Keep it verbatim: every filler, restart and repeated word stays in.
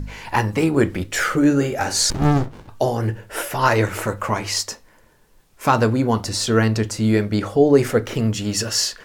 and they would be truly as on fire for Christ. Father, we want to surrender to you and be holy for King Jesus.